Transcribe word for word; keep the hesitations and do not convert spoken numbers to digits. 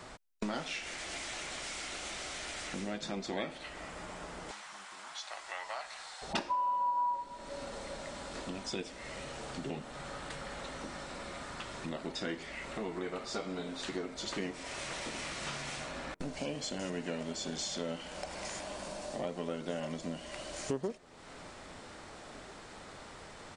Mash from right hand to left. Start roll back. And that's it. Done. And that will take probably about seven minutes to get up to steam. Okay, so here we go. This is uh, high below down, isn't it? Mm-hmm.